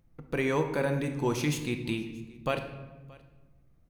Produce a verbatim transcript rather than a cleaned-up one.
ਪ੍ਰਯੋਗ ਕਰਨ ਦੀ ਕੋਸ਼ਿਸ਼ ਕੀਤੀ ਪਰ